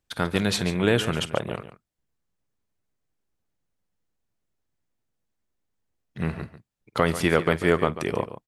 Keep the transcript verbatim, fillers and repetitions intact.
¿Las canciones en inglés o en español? Ujú. Coincido, coincido contigo.